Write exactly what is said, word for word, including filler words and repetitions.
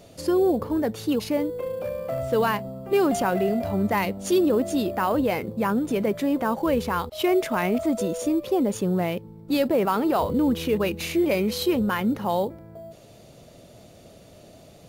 孙悟空的替身。此外，六小龄童在《西游记》导演杨洁的追悼会上宣传自己新片的行为，也被网友怒斥为吃人血馒头。